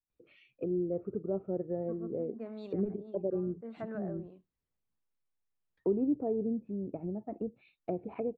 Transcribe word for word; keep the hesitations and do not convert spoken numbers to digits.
الفوتوغرافر، تفاصيل ال جميلة الmedia حقيقي، covering. تفاصيل حلوة إمم. أوي. قولي لي طيب أنتِ يعني مثلًا إيه، آآ في حاجة